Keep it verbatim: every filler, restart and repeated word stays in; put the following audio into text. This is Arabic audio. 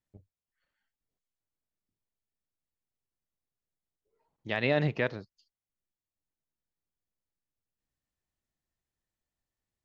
يعني ايه انهي كارت؟